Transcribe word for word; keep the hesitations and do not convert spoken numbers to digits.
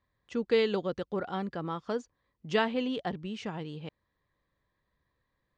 چونکہ لغت قرآن کا ماخذ جاہلی عربی شاعری ہے۔